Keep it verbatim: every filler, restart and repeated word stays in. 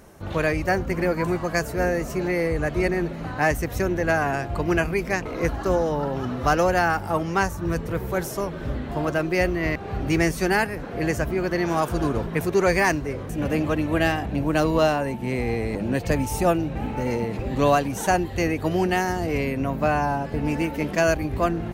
Por habitante creo que muy pocas ciudades de Chile la tienen, a excepción de las comunas ricas. Esto valora aún más nuestro esfuerzo, como también eh, dimensionar el desafío que tenemos a futuro. El futuro es grande, no tengo ninguna, ninguna duda de que nuestra visión de globalizante de comuna eh, nos va a permitir que en cada rincón